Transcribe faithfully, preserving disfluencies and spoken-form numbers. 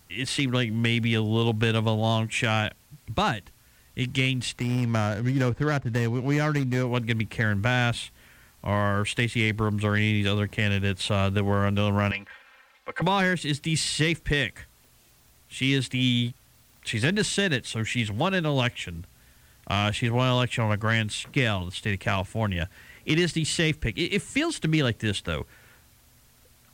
it seemed like maybe a little bit of a long shot, but it gained steam. Uh, you know, throughout the day, we, we already knew it wasn't going to be Karen Bass or Stacey Abrams or any of these other candidates uh, that were under the running. But Kamala Harris is the safe pick. She is the, she's in the Senate, so she's won an election. Uh, she's won an election on a grand scale in the state of California. It is the safe pick. It, it feels to me like this, though.